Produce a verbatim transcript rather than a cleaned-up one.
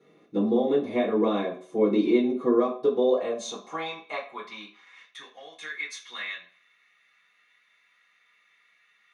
The moment had arrived for the incorruptible and supreme equity to alter its plan.